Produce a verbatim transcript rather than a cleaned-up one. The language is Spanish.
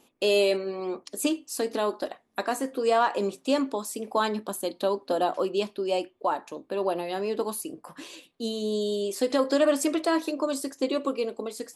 Eh, sí, soy traductora. Acá se estudiaba en mis tiempos cinco años para ser traductora, hoy día estudié cuatro, pero bueno, a mí me tocó cinco. Y soy traductora, pero siempre trabajé en comercio exterior porque en el comercio